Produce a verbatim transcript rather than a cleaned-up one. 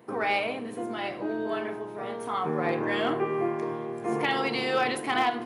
Gray, and this is my wonderful friend Tom Bridegroom. This is kind of what we do. I just kind of have him